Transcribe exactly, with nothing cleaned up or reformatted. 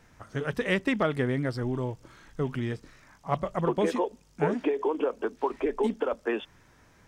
Este, este y para el que venga seguro, Euclides. A, a propósito... ¿Por qué, ¿eh? ¿por qué, contra, por qué contrapeso?